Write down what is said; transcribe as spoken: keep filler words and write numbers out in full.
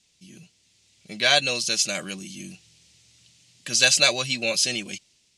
you. And God knows that's not really you. Because that's not what he wants anyway.